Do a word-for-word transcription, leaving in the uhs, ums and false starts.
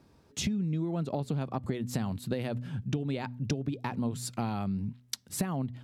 Two newer ones also have upgraded sound. So they have Dolby Dolby Atmos um, sound